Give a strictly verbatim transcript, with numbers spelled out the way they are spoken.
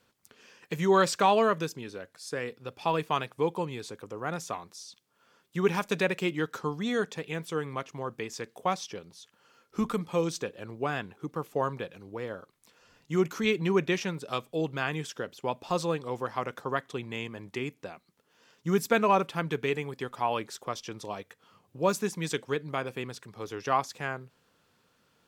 If you were a scholar of this music, say the polyphonic vocal music of the Renaissance, you would have to dedicate your career to answering much more basic questions. Who composed it and when? Who performed it and where? You would create new editions of old manuscripts while puzzling over how to correctly name and date them. You would spend a lot of time debating with your colleagues questions like, was this music written by the famous composer Josquin?